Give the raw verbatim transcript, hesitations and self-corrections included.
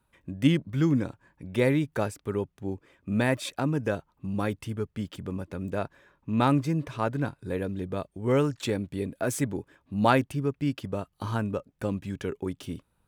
Deep ꯕ꯭ꯂꯨꯅ ꯒꯦꯔꯤ ꯀꯥꯁꯄꯥꯔꯣꯚꯄꯨ match ꯑꯃꯗ ꯃꯥꯏꯊꯤꯕ ꯄꯤꯈꯤꯕ ꯃꯇꯝꯗ ꯃꯥꯡꯖꯤꯟ ꯊꯥꯗꯨꯅ ꯂꯩꯔꯝꯂꯤꯕ ꯋꯥꯔꯜꯗ ꯆꯦꯝꯄꯤꯌꯟ ꯑꯁꯤꯕꯨ ꯃꯥꯏꯊꯤꯕ ꯄꯤꯈꯤꯕ ꯑꯍꯥꯟꯕ ꯀꯝꯄ꯭ꯌꯨꯇꯔ ꯑꯣꯏꯈꯤ꯫